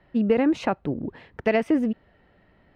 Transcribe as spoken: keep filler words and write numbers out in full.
výběrem šatů, které si